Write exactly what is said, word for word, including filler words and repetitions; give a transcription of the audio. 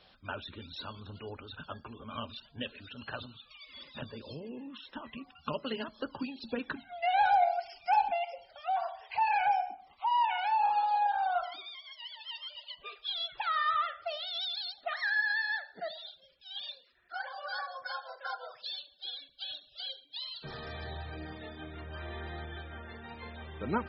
Mousekin's sons and daughters, uncles and aunts, nephews and cousins. And they all started gobbling up the Queen's bacon. No, stop it! Oh, help! Help! Peter! Peter! Eat! Gobble, gobble, gobble, gobble! Eat, eat, eat, eat! The Nut